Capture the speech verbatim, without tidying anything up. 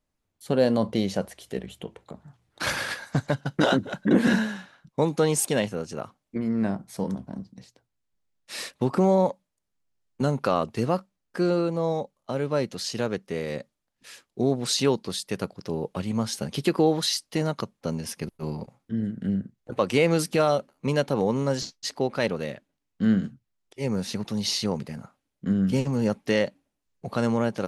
それの T シャツ着てる人とか。本当に好きな人たちだ。みんなそんな感じでした。僕も、なんか、デバッグのアルバイト調べて、応募しようとしてたことありましたね。結局応募してなかったんですけど、うんうん。やっぱゲーム好きはみんな多分同じ思考回路で、うん。ゲーム仕事にしようみたいな。うん。ゲームやってお金もらえたら